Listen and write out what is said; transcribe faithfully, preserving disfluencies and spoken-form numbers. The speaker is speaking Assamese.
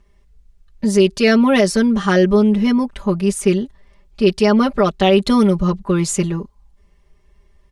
যেতিয়া মোৰ এজন ভাল বন্ধুৱে মোক ঠগিছিল তেতিয়া মই প্ৰতাৰিত অনুভৱ কৰিছিলোঁ।